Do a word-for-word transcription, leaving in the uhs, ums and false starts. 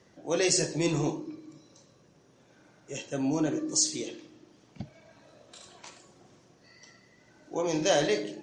وليست منه يهتمون بالتصفية. ومن ذلك